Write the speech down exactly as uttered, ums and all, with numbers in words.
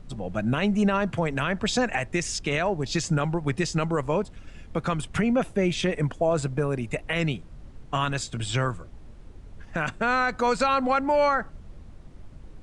but ninety-nine point nine percent at this scale, with this number, with this number of votes, becomes prima facie implausibility to any honest observer. It goes on one more.